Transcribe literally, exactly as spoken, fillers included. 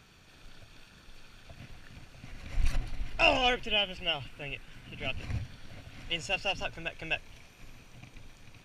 Oh, I ripped it out of his mouth. Dang it. He dropped it. Ian, stop, stop, stop. Come back, come back.